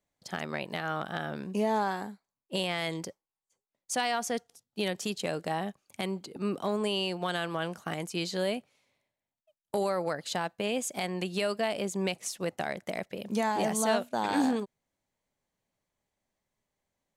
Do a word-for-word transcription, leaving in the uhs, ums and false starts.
time right now. Um, yeah. And so I also, you know, teach yoga, and only one-on-one clients usually, or workshop based. And the yoga is mixed with the art therapy. Yeah, yeah I so, love that.